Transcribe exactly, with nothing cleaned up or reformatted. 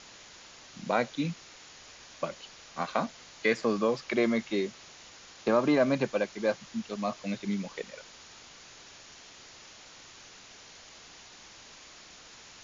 Baki, Baki. Ajá. Esos dos, créeme que te va a abrir la mente para que veas muchos más con ese mismo género.